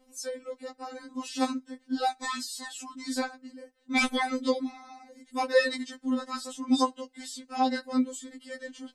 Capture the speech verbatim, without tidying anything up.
Il senno che appare angosciante, la tassa sul disabile, ma quando mai? Va bene che c'è pure la tassa sul morto che si paga quando si richiede il giusto.